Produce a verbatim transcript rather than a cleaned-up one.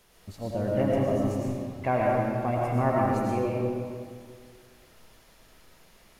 So their dentist, Gary, finds Marvin steal.